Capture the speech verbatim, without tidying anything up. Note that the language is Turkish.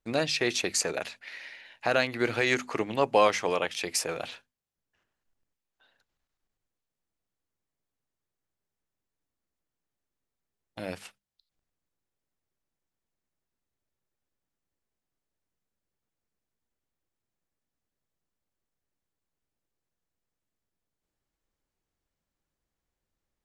şey çekseler. Herhangi bir hayır kurumuna bağış olarak çekseler. Evet.